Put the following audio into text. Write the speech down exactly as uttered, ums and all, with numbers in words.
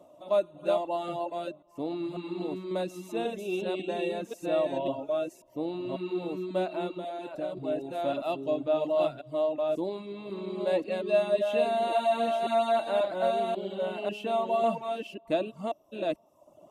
قدر ثم السبيل يسر ثم أماته فأقبر ثم إذا شاء أنشره كالهلك